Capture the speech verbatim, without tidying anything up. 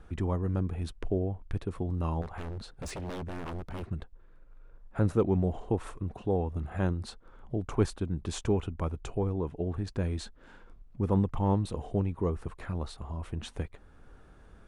do I remember his poor, pitiful, gnarled hands as he lay there on the pavement. Hands that were more hoof and claw than hands, all twisted and distorted by the toil of all his days, with on the palms a horny growth of callus a half inch thick.